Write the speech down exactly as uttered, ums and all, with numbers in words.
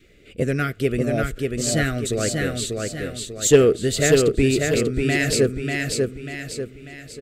And they're not giving, they're not giving sounds like this, like this. So this has to be a massive, massive, massive, massive.